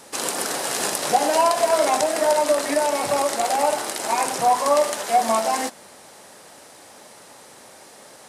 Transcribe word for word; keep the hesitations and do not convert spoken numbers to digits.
Ganar, ganar, al poco que matan.